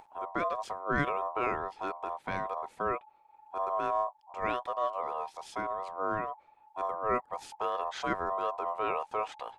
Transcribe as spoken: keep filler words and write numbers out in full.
The bandits are greater and better of him than feared in the fruit, and the men drank and eagerly as the sailors were, and the rope with spade and shiver made them very thirsty.